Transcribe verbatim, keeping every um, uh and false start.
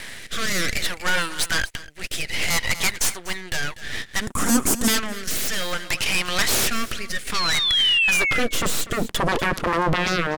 Higher it arose, that wicked head, against the window, then crouched down on the sill and became less sharply defined as the creature stooped to the opening below.